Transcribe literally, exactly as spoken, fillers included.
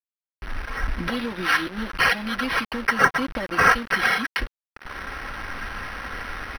Dès l'origine, son idée fut contestée par des scientifiques.